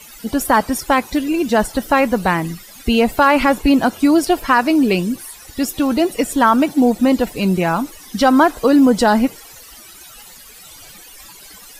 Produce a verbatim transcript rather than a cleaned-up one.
to satisfactorily justify the ban. P F I has been accused of having links to Students Islamic Movement of India, Jamaat ul Mujahid,